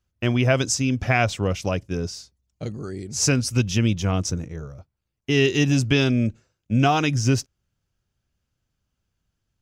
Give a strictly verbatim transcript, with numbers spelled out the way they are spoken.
and we haven't seen pass rush like this. Agreed. Since the Jimmy Johnson era. It, it has been non-existent.